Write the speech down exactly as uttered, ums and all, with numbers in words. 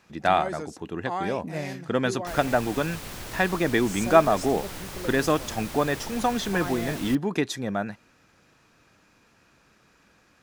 이다라고 보도를 했고요. 네. 그러면서 북한 당국은 탈북에 매우 민감하고 그래서 정권에 충성심을 보이는 일부 계층에만